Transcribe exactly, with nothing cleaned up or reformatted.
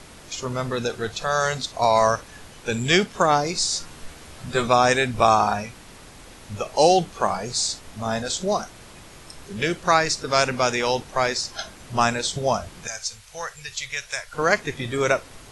Just remember that returns are the new price divided by the old price minus one. The new price divided by the old price minus one. That's important that you get that correct. If you do it up